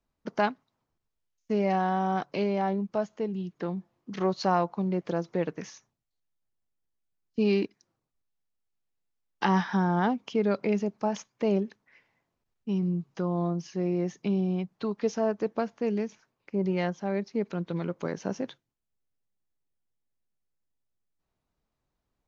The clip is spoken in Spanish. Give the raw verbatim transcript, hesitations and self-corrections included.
Torta sea, eh, hay un pastelito rosado con letras verdes. Sí, ajá, quiero ese pastel. Entonces, eh, tú que sabes de pasteles, quería saber si de pronto me lo puedes hacer.